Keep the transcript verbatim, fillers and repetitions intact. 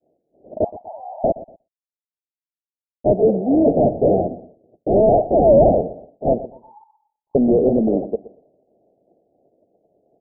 Every year has gone. All, all, from your enemies.